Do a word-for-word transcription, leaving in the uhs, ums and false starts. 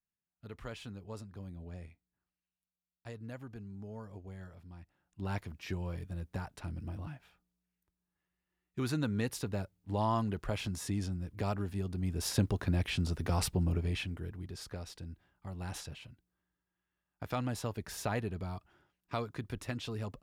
a depression that wasn't going away. I had never been more aware of my lack of joy than at that time in my life. It was in the midst of that long depression season that God revealed to me the simple connections of the gospel motivation grid we discussed in our last session. I found myself excited about how it could potentially help